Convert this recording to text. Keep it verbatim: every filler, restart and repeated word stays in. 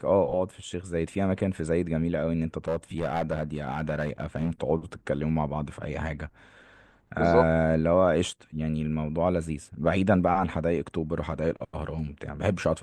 اه اقعد في الشيخ زايد، في اماكن في زايد جميله قوي ان انت تقعد فيها، قاعده هاديه قاعده رايقه، فاهم، تقعدوا تتكلموا مع بعض في اي حاجه. بالظبط. آه اللي هو قشط، يعني الموضوع لذيذ، بعيدا بقى عن حدائق اكتوبر وحدائق الاهرام بتاع، ما بحبش اقعد